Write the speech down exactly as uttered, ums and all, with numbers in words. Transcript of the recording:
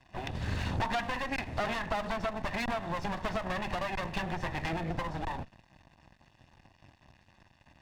वो कहते हैं कि अभी अल्ताफ साहब की तकरीर है, वैसे मुफ्ती साहब मैंने कराई एमकेएम की सेक्रेटेरिएट की तरफ से